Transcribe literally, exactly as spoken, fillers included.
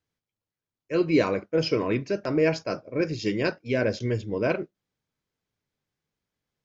El diàleg personalitza també ha estat redissenyat i ara és més modern.